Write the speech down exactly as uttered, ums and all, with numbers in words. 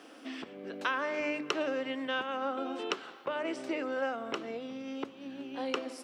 I ain't good enough, but he still love me. I used